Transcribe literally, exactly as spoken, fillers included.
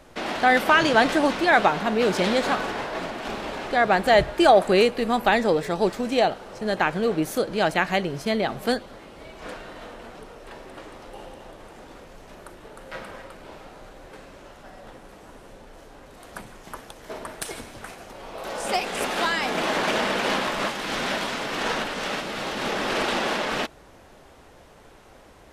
但是发力完之后，第二板他没有衔接上，第二板在调回对方反手的时候出界了。现在打成六比四，李晓霞还领先两分。